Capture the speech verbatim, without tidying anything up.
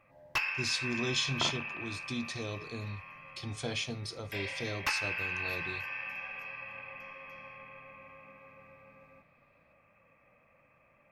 This relationship was detailed in Confessions of a Failed Southern Lady.